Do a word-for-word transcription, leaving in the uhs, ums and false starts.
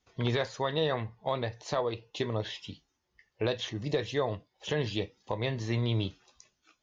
Nie zasłaniają one całej ciemności, lecz widać ją wszędzie pomiędzy nimi.